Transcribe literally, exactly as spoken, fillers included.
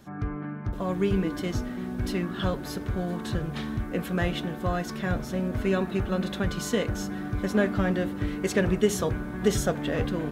Our remit is to help support and information, advice, counselling for young people under twenty-six. There's no kind of, it's going to be this, this subject or